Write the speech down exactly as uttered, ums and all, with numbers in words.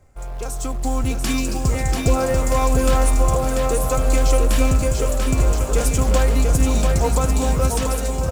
Just to pull the key, whatever we ask for, the station key, just to buy the key, over